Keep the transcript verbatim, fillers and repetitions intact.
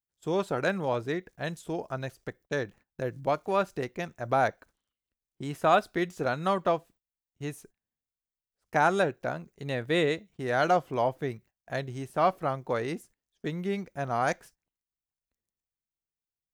So sudden was it and so unexpected that Buck was taken aback. He saw spits run out of his scarlet tongue in a way he had of laughing, and he saw Francois swinging an axe